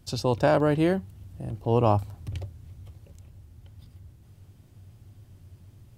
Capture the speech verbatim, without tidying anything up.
It's this little tab right here, and pull it off.